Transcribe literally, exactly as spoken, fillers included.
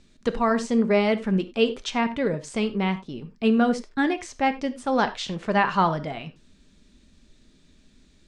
The parson read from the eighth chapter of Saint Matthew, a most unexpected selection for that holiday.